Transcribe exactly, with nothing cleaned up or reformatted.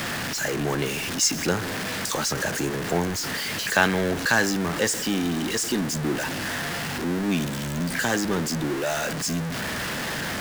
Ça est monnaie ici là, trois cent quatre-vingt-onze, qui canon quasiment, est-ce qu'il est-ce qu'il dit dollars? Oui, quasiment dix dollars, dix